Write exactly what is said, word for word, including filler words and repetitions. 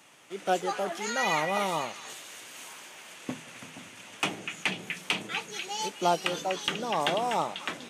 你大隻到錢啊嘛？你大隻到錢啊嘛？